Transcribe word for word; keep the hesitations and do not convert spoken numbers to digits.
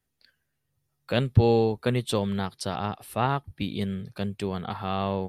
Kan paw kan i cawmnak caah fakpi in kan ṭuan a hau.